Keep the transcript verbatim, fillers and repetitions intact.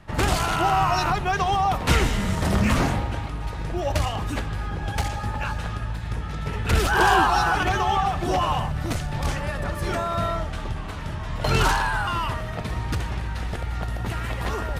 哇！你睇唔睇到啊？哇！哇！睇唔睇到啊？哇！你啊，走先啦！